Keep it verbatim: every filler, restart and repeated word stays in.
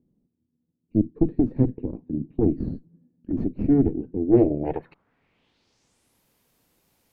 He put his headcloth in place and secured it with a ring made of